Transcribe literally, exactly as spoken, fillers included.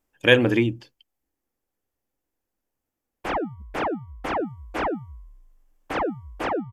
ريال مدريد.